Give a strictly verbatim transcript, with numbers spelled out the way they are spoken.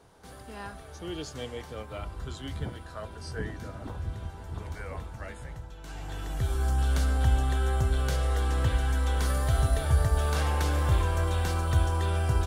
Yeah. So we just name it on that because we can compensate uh, a little bit on pricing.